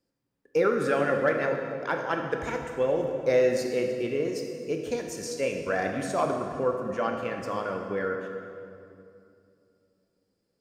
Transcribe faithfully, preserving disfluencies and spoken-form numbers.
Arizona right now, on, on the Pac twelve as it, it is, it can't sustain, Brad. You saw the report from John Canzano where